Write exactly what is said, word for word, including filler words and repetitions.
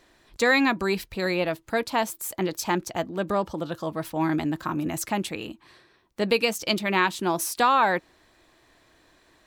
during a brief period of protests and attempt at liberal political reform in the communist country. The biggest international star